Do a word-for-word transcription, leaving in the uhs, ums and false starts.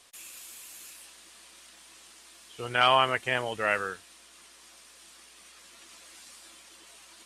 So now I'm a camel driver.